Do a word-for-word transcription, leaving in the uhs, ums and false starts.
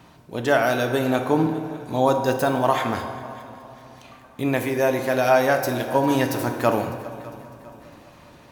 وجعل بينكم مودة ورحمة إن في ذلك لآيات لقوم يتفكرون.